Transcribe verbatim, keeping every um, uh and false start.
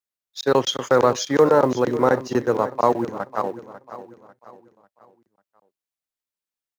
Se'ls relaciona amb la imatge de la pau i la calma.